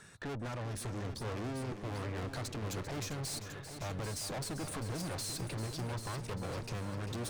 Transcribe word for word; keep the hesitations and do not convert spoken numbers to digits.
good not only for the employee or your customers or patients, uh, but it's also good for business. It can make you more profitable. It can reduce